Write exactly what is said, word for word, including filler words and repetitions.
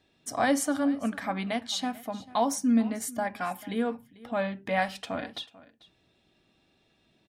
des Äußeren und Kabinettschef vom Außenminister Graf Leopold Berchtold.